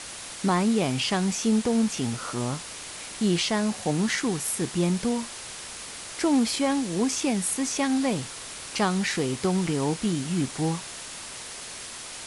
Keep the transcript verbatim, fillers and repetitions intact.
满眼伤心东景和，一山红树四边多。众轩无限思乡泪，漳水东流碧玉波。